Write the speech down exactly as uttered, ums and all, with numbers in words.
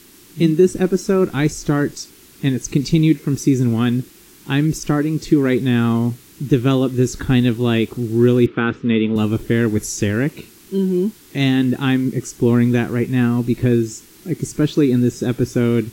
In this episode, I start, and it's continued from season one, I'm starting to right now develop this kind of like really fascinating love affair with Sarek. Mm-hmm. And I'm exploring that right now because, like, especially in this episode,